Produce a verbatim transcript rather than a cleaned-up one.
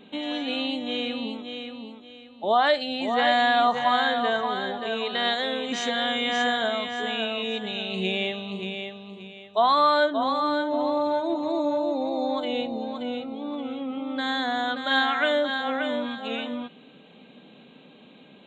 وإذا خلوا إلى شياطينهم قالوا إنا معكم